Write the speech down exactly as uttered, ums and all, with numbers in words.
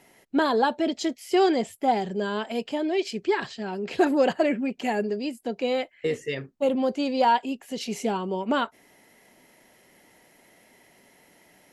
Ma la percezione esterna è che a noi ci piace anche lavorare il weekend, visto che Sì, sì. per motivi a X ci siamo, ma